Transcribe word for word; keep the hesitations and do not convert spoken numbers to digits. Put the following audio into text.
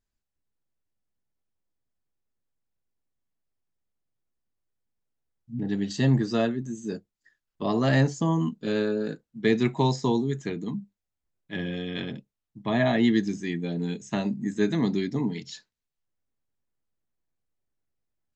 Verebileceğim güzel bir dizi. Vallahi en son e, Better Call Saul'u bitirdim. E, Bayağı iyi bir diziydi. Hani sen izledin mi, duydun mu hiç?